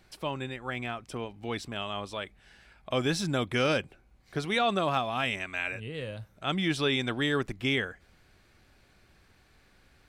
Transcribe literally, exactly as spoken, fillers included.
phone and it rang out to a voicemail, and I was like, oh, this is no good. Because we all know how I am at it. Yeah. I'm usually in the rear with the gear.